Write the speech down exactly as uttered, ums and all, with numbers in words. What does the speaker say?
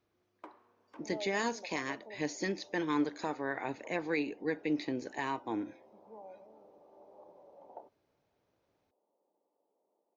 The Jazz Cat has since been on the cover of every Rippingtons album.